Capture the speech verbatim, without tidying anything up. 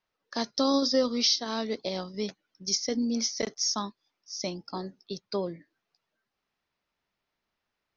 quatorze rue Charles Hervé, dix-sept mille sept cent cinquante Étaules